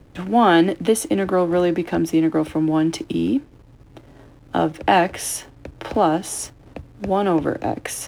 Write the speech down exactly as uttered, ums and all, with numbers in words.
one, this integral really becomes the integral from one to e of x plus one over x.